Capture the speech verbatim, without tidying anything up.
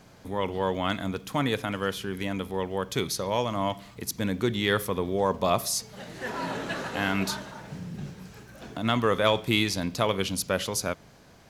World War One and the twentieth anniversary of the end of World War Two. So all in all, it's been a good year for the war buffs. And a number of L Ps and television specials have